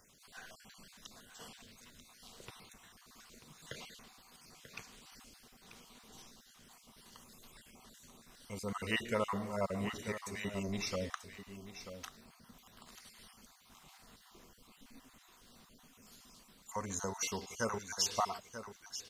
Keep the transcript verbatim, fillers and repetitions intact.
Ezen a héten a múlt héten Musa. Farizeusok, Herodes Pál, Herodes